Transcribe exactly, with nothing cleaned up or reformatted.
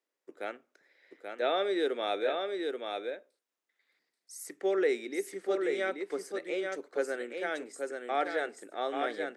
Furkan. Furkan. Devam ediyorum abi. Devam ediyorum abi. Sporla ilgili FIFA Dünya Kupası'nı en çok kazanan ülke hangisi? Arjantin, Almanya,